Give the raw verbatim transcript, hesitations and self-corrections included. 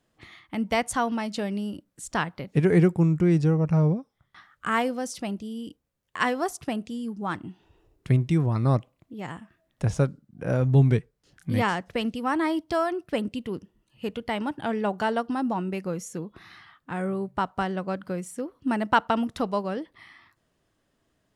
And that's how my journey started. Eto eto kuntu age or kotha hobo? I was twenty. I was twenty-one. twenty-one ot? Yeah. That's at uh, Bombay. Next. Yeah, twenty-one. I turned twenty-two. Hetu time ot ar logalog ma Bombay goisu. Aru papa logot goisu. Mane papa muk thobo gol.